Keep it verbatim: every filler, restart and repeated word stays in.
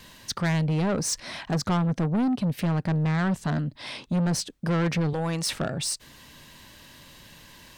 It's grandiose, as Gone with the Wind can feel like a marathon. You must gird your loins first.